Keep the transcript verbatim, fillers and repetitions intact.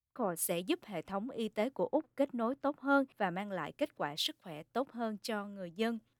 sẽ giúp hệ thống y tế của Úc kết nối tốt hơn và mang lại kết quả sức khỏe tốt hơn cho người dân.